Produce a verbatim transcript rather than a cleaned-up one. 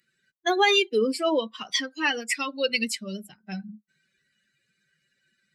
那万一比如说我跑太快了，超过那个球了咋办呢？